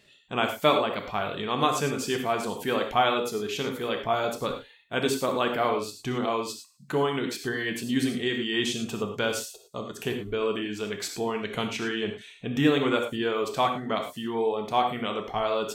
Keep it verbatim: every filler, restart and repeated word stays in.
and I felt like a pilot. You know, I'm not saying that C F Is don't feel like pilots or they shouldn't feel like pilots, but I just felt like I was doing, I was going to experience and using aviation to the best of its capabilities and exploring the country and, and dealing with F B Os, talking about fuel and talking to other pilots.